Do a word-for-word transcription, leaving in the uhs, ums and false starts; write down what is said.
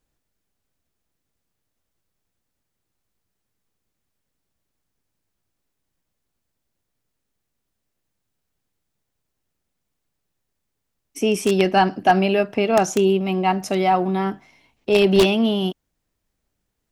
Sí, sí, yo tam- también lo espero, así me engancho ya una eh, bien y